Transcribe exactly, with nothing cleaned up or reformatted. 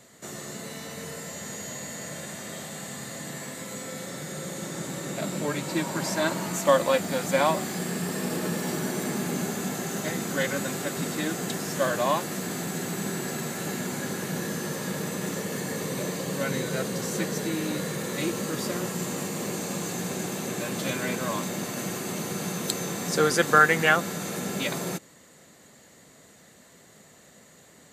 At forty-two percent, start light goes out. Okay, greater than fifty-two, start off. Running it up to sixty-eight percent, and then generator on. So is it burning now? Yeah.